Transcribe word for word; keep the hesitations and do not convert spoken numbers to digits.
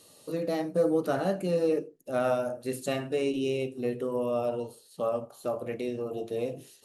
उसी टाइम पे वो था ना कि अ, जिस टाइम पे ये प्लेटो और सो, सोक्रेटिस हो रहे थे,